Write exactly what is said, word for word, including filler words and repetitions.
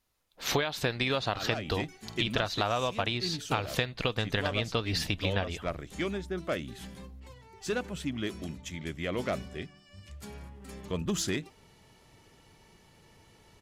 Fue ascendido a sargento y trasladado a París al Centro de Entrenamiento Disciplinario. En todas las regiones del país. ¿Será posible un Chile dialogante? Conduce